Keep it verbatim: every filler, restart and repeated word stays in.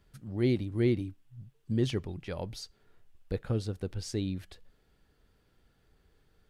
really, really miserable jobs because of the perceived